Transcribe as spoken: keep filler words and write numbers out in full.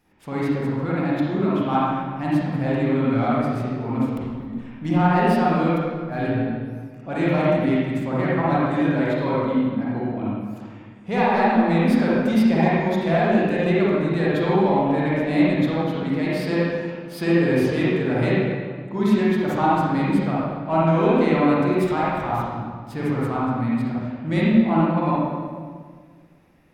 For I skal forkynde hans guddomsmagt, han skal kalde ud af mørke til sit underskud. Vi har alle sammen mødt alle, og det er rigtig vigtigt, for her kommer et billede, der ikke står i Bibelen af god grund. Her er nogle mennesker, de skal have Guds kærlighed, der ligger på de der togvogne, den er knæende tog, så vi kan ikke selv, selv slæbe det derhen. Guds hjælp skal frem til mennesker, og nådegaverne, det er trækkraften til at få det frem til mennesker. Men, og nu kommer